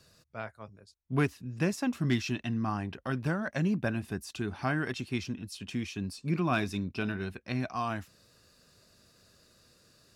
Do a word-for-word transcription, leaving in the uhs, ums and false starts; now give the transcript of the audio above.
back on this. With this information in mind, are there any benefits to higher education institutions utilizing generative A I?